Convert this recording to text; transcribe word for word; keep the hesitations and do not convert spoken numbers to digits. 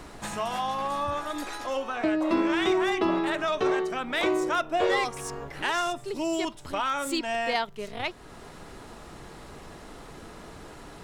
Zorn over het vrijheid en over het gemeenschappelijk erfgoed van... der